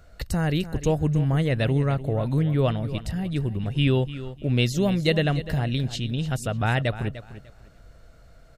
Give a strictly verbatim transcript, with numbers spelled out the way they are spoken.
Daktari kutoa huduma ya dharura kwa wagonjwa wanaohitaji huduma hiyo umezua mjadala mkali nchini, hasa baada ya